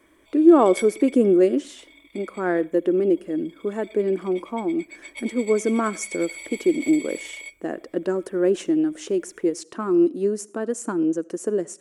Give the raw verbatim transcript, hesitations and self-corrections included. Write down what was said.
"Do you also speak English?" inquired the Dominican, who had been in Hong Kong, and who was a master of Pidgin English, that adulteration of Shakespeare's tongue used by the sons of the Celestials.